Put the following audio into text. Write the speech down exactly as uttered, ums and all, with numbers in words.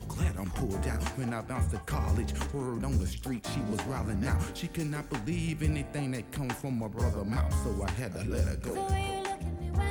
Glad I'm pulled out when I bounced to college. Word on the street, she was wildin' out. She could not believe anything that come from my brother mouth, so I had to let her go.